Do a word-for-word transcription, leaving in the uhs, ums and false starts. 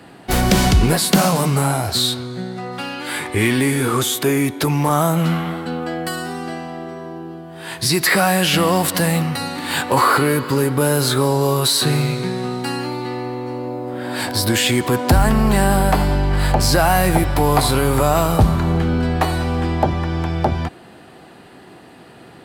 Не стало нас, і ліг густий туман, зітхає жовтень, охриплий безголосий. З душі питання зайві позривав.